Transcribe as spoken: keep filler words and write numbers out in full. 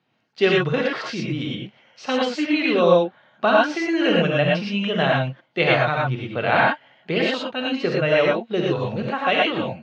जोबोद खुसिदि सावस्रि मिरुआव बांसिन रोंमोन्दांथिनि गोनां देहा फाहामगिरिफोरा बे सप्तानि जोबनायाव लोगो हमनो थाखाय दं।